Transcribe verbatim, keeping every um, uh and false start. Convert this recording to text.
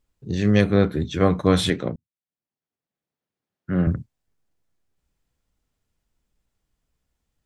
人脈だと一番詳しいかも。うん。